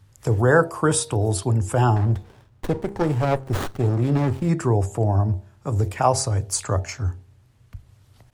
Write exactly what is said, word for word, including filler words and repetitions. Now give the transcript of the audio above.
The rare crystals, when found, typically have the scalenohedral form of the calcite structure.